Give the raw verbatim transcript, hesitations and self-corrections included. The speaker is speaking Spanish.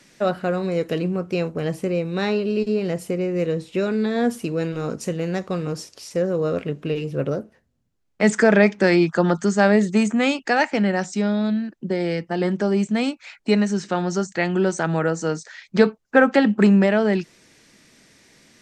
Trabajaron medio que al mismo tiempo en la serie de Miley, en la serie de los Jonas y bueno, Selena con los hechiceros de Waverly Place, ¿verdad? Es correcto, y como tú sabes, Disney, cada generación de talento Disney tiene sus famosos triángulos amorosos. Yo creo que el primero del